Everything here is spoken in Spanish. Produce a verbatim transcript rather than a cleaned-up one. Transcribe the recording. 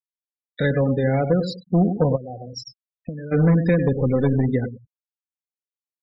redondeadas u ovaladas, generalmente de colores brillantes.